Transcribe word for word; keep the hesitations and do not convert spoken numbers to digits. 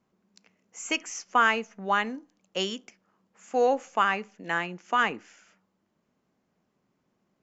six five one eight four five nine five